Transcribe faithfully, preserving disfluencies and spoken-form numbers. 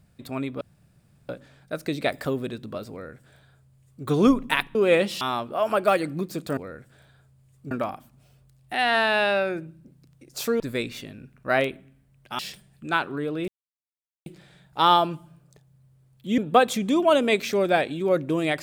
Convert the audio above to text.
twenty, but, but that's because you got COVID as the buzzword. Glute activish. Um, oh my God, your glutes are turned word turned off. Uh, true activation, right? Uh, not really. Um, you, but you do want to make sure that you are doing